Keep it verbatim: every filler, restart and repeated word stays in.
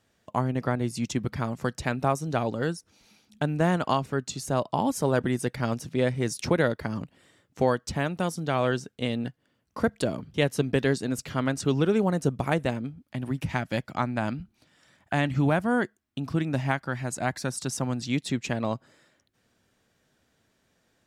Ariana Grande's YouTube account for ten thousand dollars and then offered to sell all celebrities' accounts via his Twitter account for ten thousand dollars in crypto. He had some bidders in his comments who literally wanted to buy them and wreak havoc on them. And whoever, including the hacker, has access to someone's YouTube channel